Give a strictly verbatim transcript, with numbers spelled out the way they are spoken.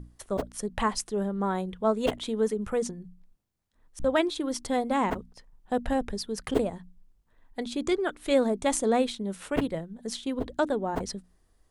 thoughts had passed through her mind while yet she was in prison. So when she was turned out, her purpose was clear, and she did not feel her desolation of freedom as she would otherwise have